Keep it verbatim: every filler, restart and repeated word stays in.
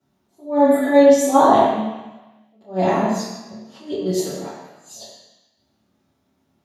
"For Gray Slime?" the boy asked, completely surprised.